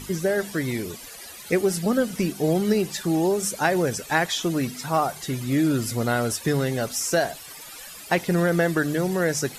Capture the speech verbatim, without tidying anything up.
is there for you. It was one of the only tools I was actually taught to use when I was feeling upset. I can remember numerous occasions